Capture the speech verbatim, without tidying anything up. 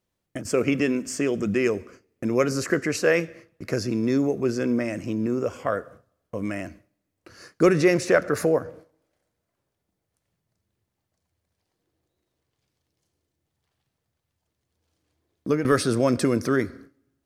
And so he didn't seal the deal. And what does the scripture say? Because he knew what was in man. He knew the heart of man. Go to James chapter four. Look at verses one, two, and three.